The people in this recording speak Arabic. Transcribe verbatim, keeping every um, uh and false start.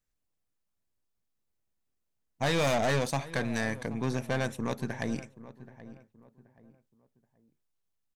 ايوه ايوه صح، كان كان جوزها فعلا في الوقت ده حقيقي.